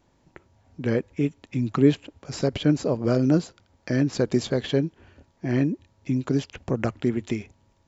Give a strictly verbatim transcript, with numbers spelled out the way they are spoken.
that it increased perceptions of wellness and satisfaction and increased productivity.